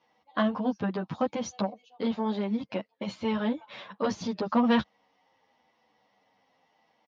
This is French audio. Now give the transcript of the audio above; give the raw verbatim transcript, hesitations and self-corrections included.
Un groupe de protestants évangéliques essaierait aussi de convertir